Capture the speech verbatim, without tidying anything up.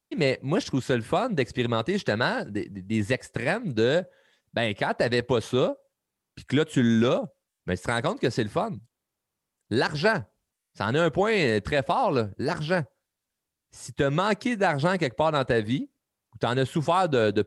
mais moi, je trouve ça le fun d'expérimenter justement des, des extrêmes de ben quand tu n'avais pas ça, puis que là, tu l'as, ben, tu te rends compte que c'est le fun. L'argent, ça en est un point très fort, là. L'argent. Si tu as manqué d'argent quelque part dans ta vie, ou tu en as souffert de, de